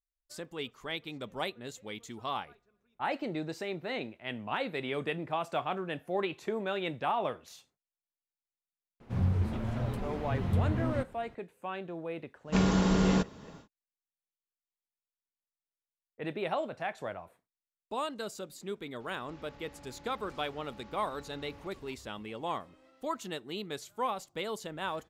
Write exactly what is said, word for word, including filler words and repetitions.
simply cranking the brightness way too high. I can do the same thing, and my video didn't cost one hundred forty-two million dollars. So I wonder if I could find a way to claim it did. It'd be a hell of a tax write-off. Bond does some snooping around, but gets discovered by one of the guards and they quickly sound the alarm. Fortunately, Miss Frost bails him out